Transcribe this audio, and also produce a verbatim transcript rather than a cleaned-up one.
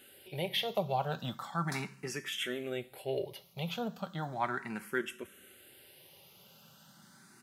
make sure the water that you carbonate is extremely cold. Make sure to put your water in the fridge before